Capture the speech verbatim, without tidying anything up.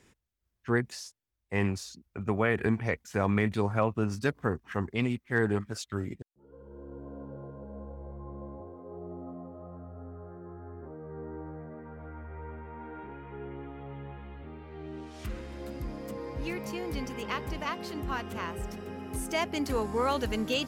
stress and the way it impacts our mental health is different from any period of history. You're tuned into the Active Action Podcast. Step into a world of engaging